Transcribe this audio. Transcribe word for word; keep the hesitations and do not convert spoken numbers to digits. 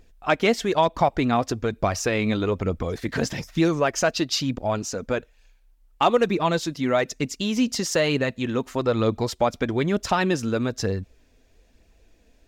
I guess we are copping out a bit by saying a little bit of both because that feels like such a cheap answer. But I'm going to be honest with you, right? It's easy to say that you look for the local spots, but when your time is limited,